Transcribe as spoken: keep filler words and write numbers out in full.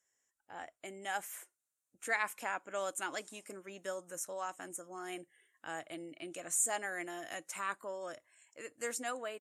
uh, enough draft capital. It's not like you can rebuild this whole offensive line uh, and, and get a center and a, a tackle. There's no way